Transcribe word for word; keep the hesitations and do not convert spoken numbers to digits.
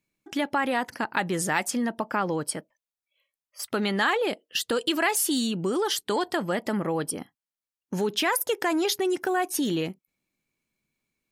для порядка обязательно поколотят. Вспоминали, что и в России было что-то в этом роде. В участке, конечно, не колотили.